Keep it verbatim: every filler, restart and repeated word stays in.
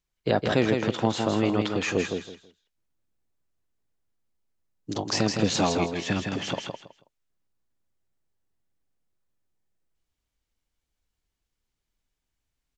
et après je peux transformer une autre chose. Donc c'est un peu ça, oui, c'est un peu ça.